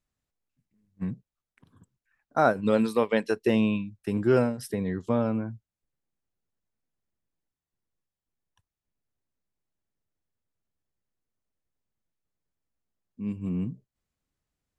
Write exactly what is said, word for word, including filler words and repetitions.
Uhum. Ah, nos anos noventa tem, tem Guns, tem Nirvana. Uhum.